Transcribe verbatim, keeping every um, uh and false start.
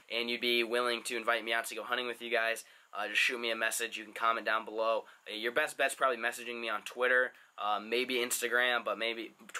and you'd be willing to invite me out to go hunting with you guys, uh, just shoot me a message. You can comment down below. Uh, your best bet's probably messaging me on Twitter, uh, maybe Instagram, but maybe